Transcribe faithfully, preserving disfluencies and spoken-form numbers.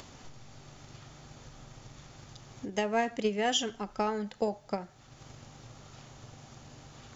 давай привяжем аккаунт okko